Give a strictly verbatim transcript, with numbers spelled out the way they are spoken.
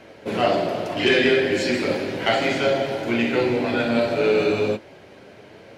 ولاية بصفة حثيثة واللي كونوا معناها